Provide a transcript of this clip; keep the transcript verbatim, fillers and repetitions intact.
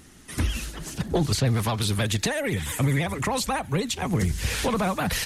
All the same if I was a vegetarian. I mean, we haven't crossed that bridge, have we? What about that?